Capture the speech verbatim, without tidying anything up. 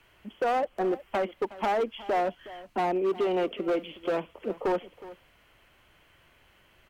website and the Facebook page, so um, you do need to register, of course.